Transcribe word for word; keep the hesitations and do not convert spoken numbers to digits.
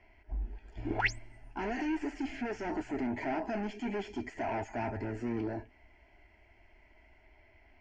Allerdings ist die Fürsorge für den Körper nicht die wichtigste Aufgabe der Seele.